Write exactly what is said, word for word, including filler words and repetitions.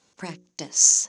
practice.